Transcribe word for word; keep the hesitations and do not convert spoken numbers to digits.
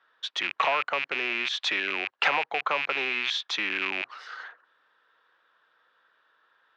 to car companies, to chemical companies, to